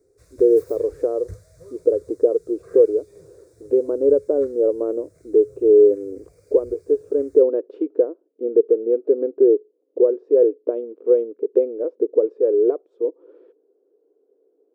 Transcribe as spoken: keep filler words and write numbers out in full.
de desarrollar y practicar tu historia, de manera tal, mi hermano, de que cuando estés frente a una chica, independientemente de cuál sea el time frame que tengas, de cuál sea el lapso,